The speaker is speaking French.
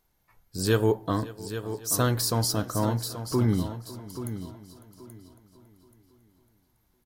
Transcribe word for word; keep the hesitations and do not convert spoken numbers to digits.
zéro un cinq cent cinquante Pougny